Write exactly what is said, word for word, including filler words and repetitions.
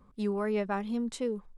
You worry about him too.